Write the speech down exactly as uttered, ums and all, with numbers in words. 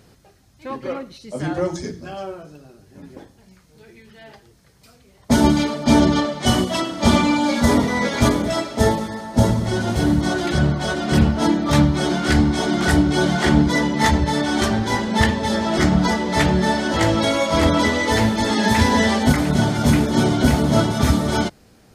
Talk amongst yourselves. Have you broke it? No, no, no, no. Here we go. Don't use that.